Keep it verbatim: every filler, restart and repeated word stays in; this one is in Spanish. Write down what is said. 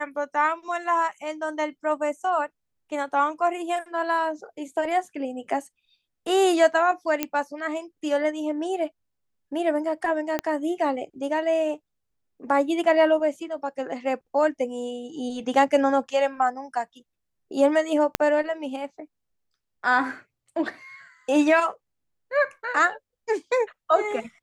ejemplo, estábamos en, la, en donde el profesor, que nos estaban corrigiendo las historias clínicas, y yo estaba afuera y pasó una gente y yo le dije, mire, mire, venga acá, venga acá, dígale, dígale, vaya y dígale a los vecinos para que les reporten y, y digan que no nos quieren más nunca aquí. Y él me dijo, pero él es mi jefe. Ah. Y yo, ah. Ok.